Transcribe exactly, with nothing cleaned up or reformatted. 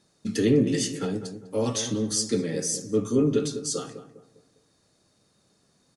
Die Dringlichkeit ordnungsgemäß begründet sein.